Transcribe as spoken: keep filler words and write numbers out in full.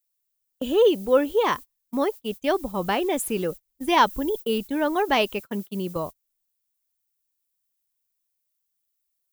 হেই বঢ়িয়া! মই কেতিয়াও ভবাই নাছিলো যে আপুনি এইটো ৰঙৰ বাইক এখন কিনিব।